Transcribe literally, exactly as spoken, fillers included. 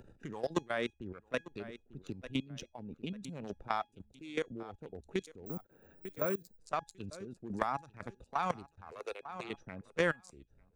should all the rays be reflected, which impinge on the internal parts of clear water or crystal, those substances would rather have a cloudy colour than a clear transparency,